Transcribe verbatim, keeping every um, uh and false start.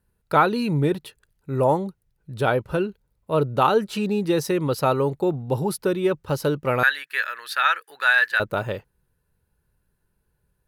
काली मिर्च, लौंग, जायफल और दालचीनी जैसे मसालों को बहु स्तरीय फसल प्रणाली के अनुसार उगाया जाता है।